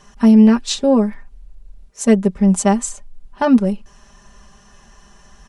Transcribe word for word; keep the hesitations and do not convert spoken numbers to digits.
I am not sure, said the princess, humbly.